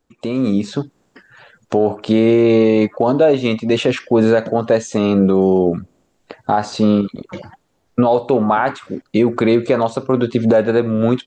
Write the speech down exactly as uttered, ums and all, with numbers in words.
Tem isso, porque quando a gente deixa as coisas acontecendo assim no automático, eu creio que a nossa produtividade ela é muito